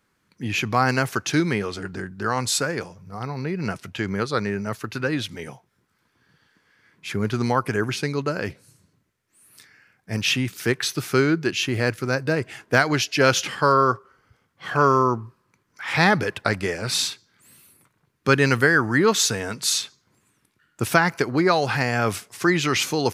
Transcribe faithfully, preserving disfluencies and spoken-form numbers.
you should buy enough for two meals. They're, they're, they're on sale. No, I don't need enough for two meals. I need enough for today's meal. She went to the market every single day. And she fixed the food that she had for that day. That was just her, her habit, I guess. But in a very real sense, the fact that we all have freezers full of